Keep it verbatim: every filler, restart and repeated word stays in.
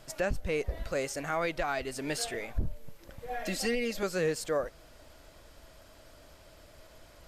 His death place and how he died is a mystery. Thucydides was a historian.